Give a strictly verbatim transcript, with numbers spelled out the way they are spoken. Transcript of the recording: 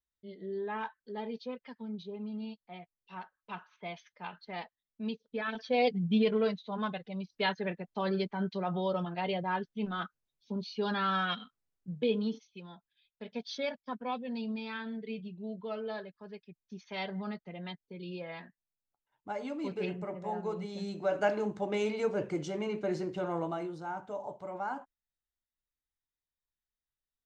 La, la ricerca con Gemini è pa- pazzesca, cioè mi spiace dirlo, insomma, perché mi spiace perché toglie tanto lavoro magari ad altri, ma funziona benissimo, perché cerca proprio nei meandri di Google le cose che ti servono e te le mette lì, è Ma io mi pre- potente propongo veramente. di guardarli un po' meglio perché Gemini, per esempio, non l'ho mai usato. Ho provato